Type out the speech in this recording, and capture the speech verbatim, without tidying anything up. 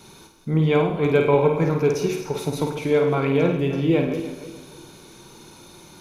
Mian est d'abord représentatif pour son sanctuaire marial dédié à Ney.